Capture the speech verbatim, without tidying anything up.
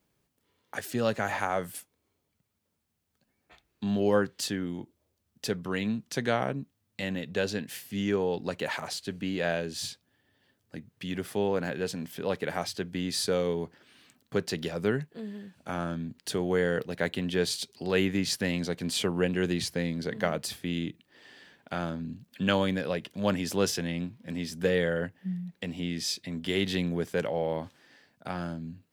I feel like I have more to to bring to God, and it doesn't feel like it has to be as like beautiful, and it doesn't feel like it has to be so put together, mm-hmm. um, to where like I can just lay these things, I can surrender these things at mm-hmm. God's feet, um, knowing that like one, he's listening and he's there mm-hmm. and he's engaging with it all. Um,